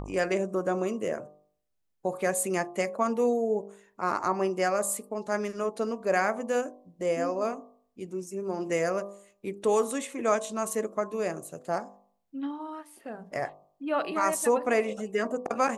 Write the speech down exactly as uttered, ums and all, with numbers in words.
e ela herdou da mãe dela. Porque, assim, até quando a, a mãe dela se contaminou, estando grávida dela e dos irmãos dela, e todos os filhotes nasceram com a doença, tá? Nossa. É. E, ó- e olha pra Passou para você. eles de dentro da barriga.